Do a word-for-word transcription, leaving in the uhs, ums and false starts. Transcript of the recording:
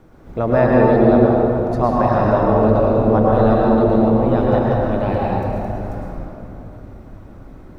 เราแม่ก็เลยแบบชอบไปหาหมอแล้วก็วันไว้แล้วเราไม่อยากแต่งไม่ได้